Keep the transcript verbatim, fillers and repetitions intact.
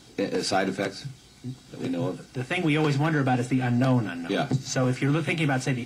uh, side effects that we know of? The thing we always wonder about is the unknown unknown. Yeah. So if you're thinking about, say, the